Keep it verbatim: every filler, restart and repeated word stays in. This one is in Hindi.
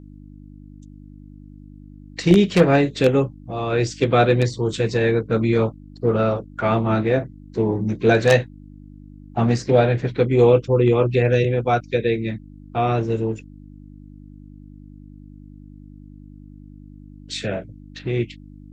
ठीक है भाई, चलो आ, इसके बारे में सोचा जाएगा कभी और। थोड़ा काम आ गया तो निकला जाए। हम इसके बारे में फिर कभी और थोड़ी और गहराई में बात करेंगे। हाँ जरूर। अच्छा। ठीक।